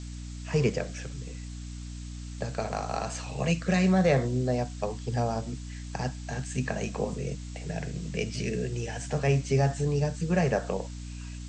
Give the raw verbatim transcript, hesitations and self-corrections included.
入れちゃうんですよね。だから、それくらいまではみんなやっぱ沖縄、あ、暑いから行こうぜってなるんで、じゅうにがつとかいちがつ、にがつぐらいだと、